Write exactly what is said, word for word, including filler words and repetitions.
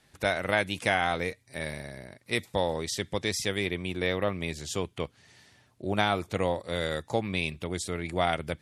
radicale, eh, e poi se potessi avere mille euro al mese sotto un altro eh, commento, questo riguarda